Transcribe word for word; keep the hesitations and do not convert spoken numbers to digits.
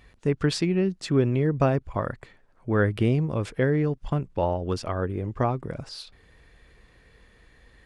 They proceeded to a nearby park, where a game of aerial punt ball was already in progress.